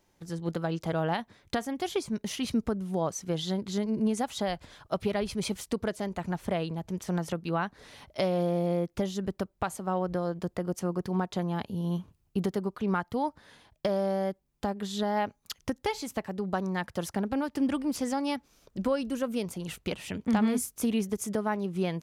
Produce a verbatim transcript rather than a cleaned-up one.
zbudowali te role. Czasem też szliśmy, szliśmy pod włos, wiesz, że, że nie zawsze opieraliśmy się w stu procentach na Frey, na tym, co ona zrobiła. E, też, żeby to pasowało do, do tego całego tłumaczenia i, i do tego klimatu. E, także to też jest taka dłubanina aktorska. Na pewno w tym drugim sezonie było ich dużo więcej niż w pierwszym. Tam mhm. jest Ciri zdecydowanie więcej.